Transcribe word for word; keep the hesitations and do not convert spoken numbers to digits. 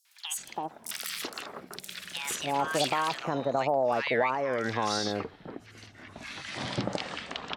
Yeah, after the boss comes with a whole, like, wiring harness.